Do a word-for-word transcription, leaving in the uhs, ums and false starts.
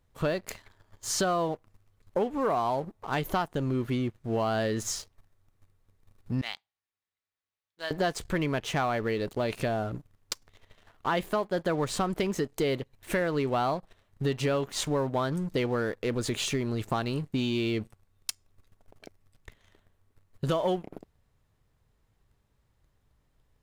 quick. So, overall, I thought the movie was meh. That, that's pretty much how I rate it. Like, uh, I felt that there were some things it did fairly well. The jokes were one. They were, it was extremely funny. The, the,